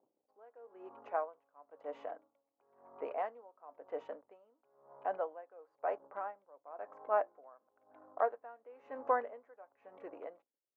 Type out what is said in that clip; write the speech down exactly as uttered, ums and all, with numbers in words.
LEGO League Challenge Competition. The annual competition theme and the LEGO Spike Prime robotics platform are the foundation for an introduction to the